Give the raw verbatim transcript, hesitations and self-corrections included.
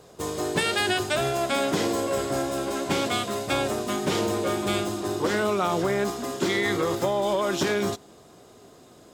Well, I went to the fortune